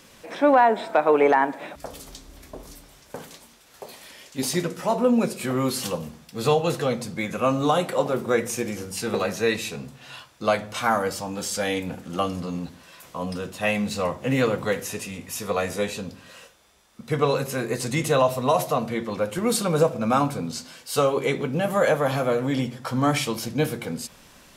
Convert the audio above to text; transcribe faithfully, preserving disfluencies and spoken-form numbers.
Throughout the Holy Land. You see, the problem with Jerusalem was always going to be that unlike other great cities in civilization, like Paris on the Seine, London on the Thames, or any other great city civilization, people, it's a, it's a detail often lost on people that Jerusalem is up in the mountains, so it would never ever have a really commercial significance.